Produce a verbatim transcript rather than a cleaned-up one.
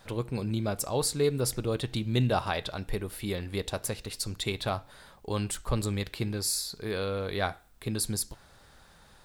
drücken und niemals ausleben. Das bedeutet, die Minderheit an Pädophilen wird tatsächlich zum Täter und konsumiert Kindes, äh, ja, Kindesmissbrauch.